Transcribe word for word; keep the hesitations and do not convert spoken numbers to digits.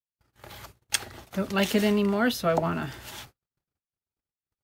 Don't like it anymore, so I want to